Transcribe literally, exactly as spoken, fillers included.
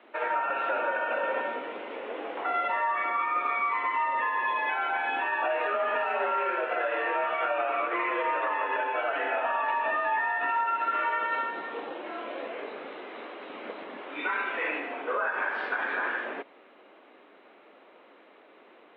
にまんせんドアが閉まります。